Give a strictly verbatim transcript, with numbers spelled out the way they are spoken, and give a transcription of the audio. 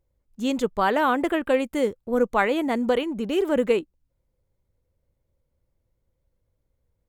இன்று பல ஆண்டுகள் கழித்து ஒரு பழைய நண்பரின் திடீர் வருகை